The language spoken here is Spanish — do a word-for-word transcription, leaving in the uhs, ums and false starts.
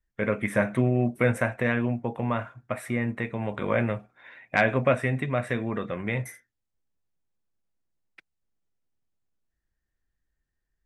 Pero quizás tú pensaste algo un poco más paciente, como que bueno, algo paciente y más seguro también.